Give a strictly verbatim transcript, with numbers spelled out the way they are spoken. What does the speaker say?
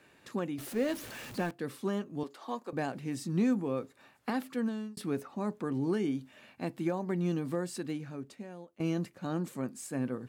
twenty-fifth, Doctor Flint will talk about his new book, Afternoons with Harper Lee, at the Auburn University Hotel and Conference Center.